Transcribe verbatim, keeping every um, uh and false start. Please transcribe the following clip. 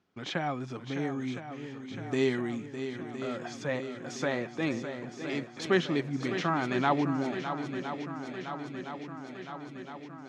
The child is a very, very, very uh, sad, a sad thing, if, especially if you've been trying. And I wouldn't want.